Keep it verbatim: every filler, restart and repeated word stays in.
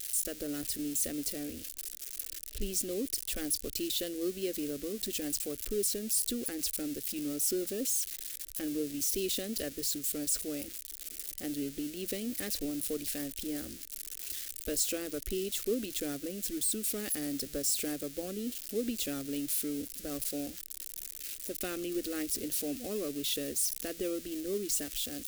Stadler-Latumy Cemetery. Please note, transportation will be available to transport persons to and from the funeral service and will be stationed at the Soufrière Square and will be leaving at one forty-five p m Bus driver Page will be traveling through Soufrière and bus driver Bonnie will be traveling through Belfort. The family would like to inform all well-wishers that there will be no reception